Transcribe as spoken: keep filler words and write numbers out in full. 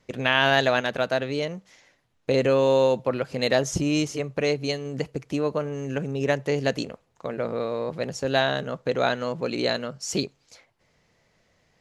decir nada, lo van a tratar bien, pero por lo general sí, siempre es bien despectivo con los inmigrantes latinos, con los venezolanos, peruanos, bolivianos, sí.